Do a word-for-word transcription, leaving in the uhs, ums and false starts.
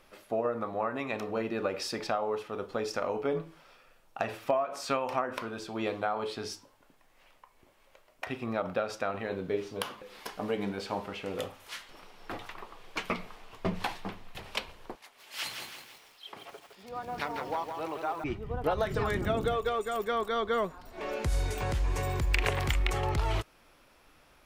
four in the morning and waited like six hours for the place to open. I fought so hard for this Wii, and now it's just picking up dust down here in the basement. I'm bringing this home for sure though. Time to walk a little down. Red lights away. Go, go, go, go, go, go, go.